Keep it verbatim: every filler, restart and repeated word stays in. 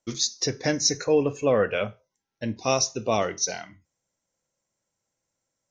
Moved to Pensacola, Florida, and passed the bar exam.